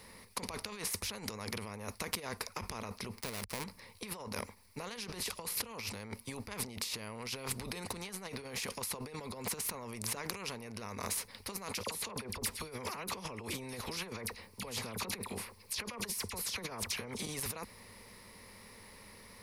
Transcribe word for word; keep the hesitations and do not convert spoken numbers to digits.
Kompaktowy sprzęt do nagrywania, takie jak aparat lub telefon i wodę. Należy być ostrożnym i upewnić się, że w budynku nie znajdują się osoby mogące stanowić zagrożenie dla nas, to znaczy osoby pod wpływem alkoholu i innych używek bądź narkotyków. Trzeba być spostrzegawczym i zwracać